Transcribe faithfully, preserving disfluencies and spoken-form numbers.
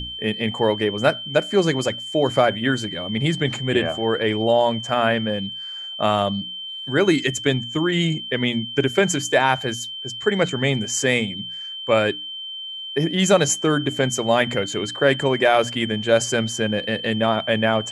in, in Coral Gables. That that feels like it was like four or five years ago. I mean, he's been committed yeah. for a long time, and um, really, it's been three. I mean, the defensive staff has has pretty much remained the same, but he's on his third defensive line coach. So it was Craig Kuligowski, then Jess Simpson, and, and now and now